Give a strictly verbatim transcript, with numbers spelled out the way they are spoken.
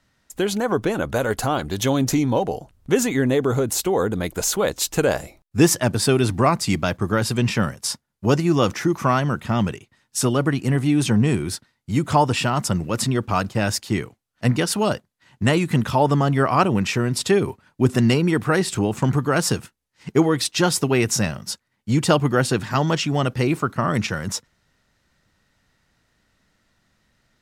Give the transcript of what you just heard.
There's never been a better time to join T-Mobile. Visit your neighborhood store to make the switch today. This episode is brought to you by Progressive Insurance. Whether you love true crime or comedy, celebrity interviews or news, you call the shots on what's in your podcast queue. And guess what? Now you can call them on your auto insurance too with the Name Your Price tool from Progressive. It works just the way it sounds. You tell Progressive how much you want to pay for car insurance.